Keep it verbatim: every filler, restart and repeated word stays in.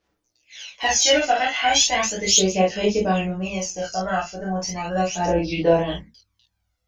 پس چرا فقط هشت درصد شرکت‌هایی که برنامه استخدام افراد متنوع و فراگیر دارند؟